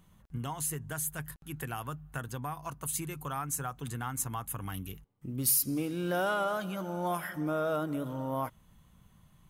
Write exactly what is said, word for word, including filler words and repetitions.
नौ से दस तक की तिलावत, तर्जमा और तफसीर कुरान सिरातुल जनान समात फरमाएंगे। बिस्मिल्लाहिर्रहमानिर्रहीम।